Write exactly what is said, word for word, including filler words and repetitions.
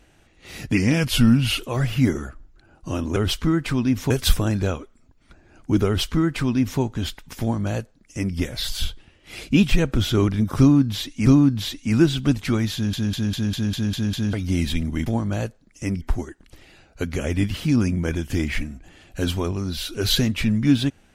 The answers are here on our spiritually fo- Let's find out with our spiritually focused format and guests. Each episode includes, includes Elizabeth Joyce's stargazing format and report, a guided healing meditation, as well as ascension music.